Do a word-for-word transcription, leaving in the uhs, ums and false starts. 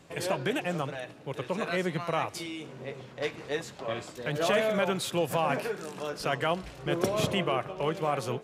Hij stapt binnen en dan wordt er toch nog even gepraat. En Tsjech met een Slovaak. Sagan met Štibar. Ooit waren ze